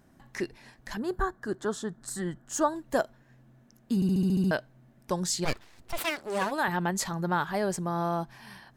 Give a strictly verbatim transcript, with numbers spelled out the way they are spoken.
紙パック就是纸装的一东西，就像牛奶还蛮长的嘛，还有什么